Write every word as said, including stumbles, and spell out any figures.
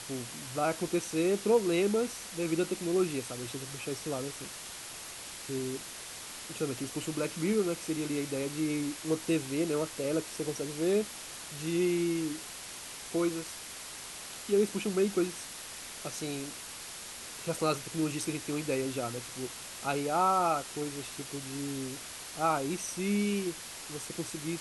Tipo, vai acontecer problemas devido à tecnologia, sabe? A gente tem que puxar esse lado assim. E, justamente, eles puxam o Black Mirror, né? Que seria ali a ideia de uma T V, né? Uma tela que você consegue ver de coisas. E eles puxam meio coisas, assim, relacionadas a tecnologias que a gente tem uma ideia já, né? Tipo, a I A, coisas tipo de... Ah, e se você conseguisse